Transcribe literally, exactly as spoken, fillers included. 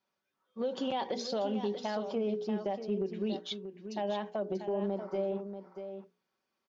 Looking at the sun, he calculated that he would reach Tarafa before midday.